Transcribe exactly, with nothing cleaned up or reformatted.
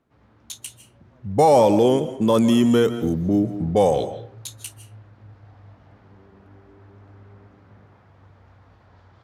Bọọlụ nọ n'ime ụgbụ bọọlụ.